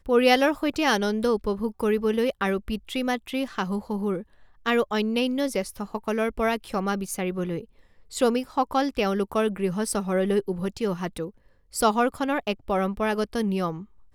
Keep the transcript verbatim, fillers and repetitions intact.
পৰিয়ালৰ সৈতে আনন্দ উপভোগ কৰিবলৈ আৰু পিতৃ মাতৃ শাহু শহুৰ আৰু অন্যান্য জ্যেষ্ঠসকলৰ পৰা ক্ষমা বিচাৰিবলৈ শ্ৰমিকসকল তেওঁলোকৰ গৃহ চহৰলৈ উভতি অহাটো চহৰখনৰ এক পৰম্পৰাগত নিয়ম।